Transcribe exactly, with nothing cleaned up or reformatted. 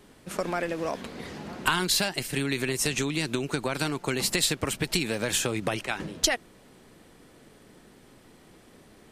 Informare l'Europa. ANSA e Friuli Venezia Giulia dunque guardano con le stesse prospettive verso i Balcani. Certo.